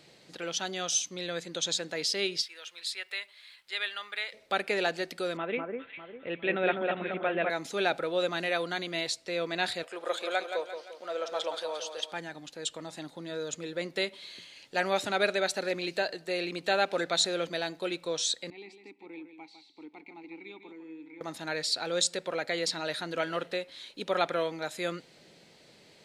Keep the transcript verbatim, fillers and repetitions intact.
entre los años mil novecientos sesenta y seis y dos mil siete, lleva el nombre Parque del Atlético de Madrid. El Pleno de la Junta Municipal de Arganzuela aprobó de manera unánime este homenaje al Club Rojiblanco, uno de los más longevos de España, como ustedes conocen, en junio de dos mil veinte. La nueva zona verde va a estar delimitada por el Paseo de los Melancólicos en el este, por el, por el Parque Madrid-Río, por el río Manzanares al oeste, por la calle San Alejandro al norte y por la prolongación